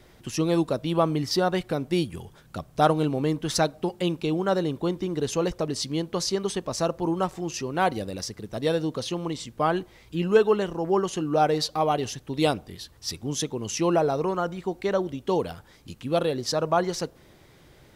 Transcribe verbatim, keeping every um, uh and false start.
Institución Educativa Mircea de Escantillo captaron el momento exacto en que una delincuente ingresó al establecimiento haciéndose pasar por una funcionaria de la Secretaría de Educación Municipal y luego les robó los celulares a varios estudiantes. Según se conoció, la ladrona dijo que era auditora y que iba a realizar varias actividades